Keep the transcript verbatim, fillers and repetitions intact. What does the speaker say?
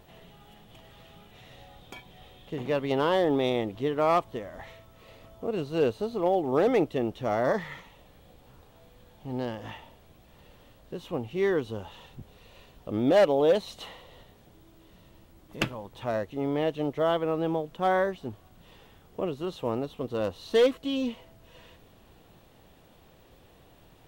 Because you got to be an Iron Man to get it off there. What is this? This is an old Remington tire. And uh, this one here is a, a Medalist. Good old tire. Can you imagine driving on them old tires? And what is this one? This one's a Safety